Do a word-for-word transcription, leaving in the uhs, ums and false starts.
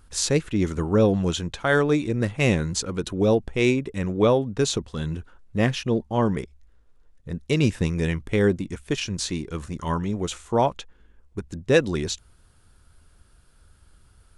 The safety of the realm was entirely in the hands of its well-paid and well-disciplined national army, and anything that impaired the efficiency of the army was fraught with the deadliest